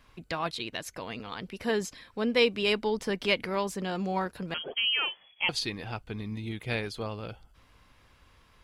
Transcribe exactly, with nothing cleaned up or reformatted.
dodgy that's going on, because wouldn't they be able to get girls in a more conventional... I've seen it happen in the U K as well, though.